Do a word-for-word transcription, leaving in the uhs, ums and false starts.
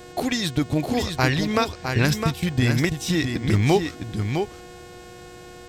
coulisses de concours à l'I M A, à l'Institut des métiers de mots de mots